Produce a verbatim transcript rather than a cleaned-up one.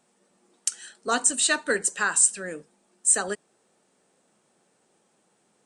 Lots of shepherds pass through, selling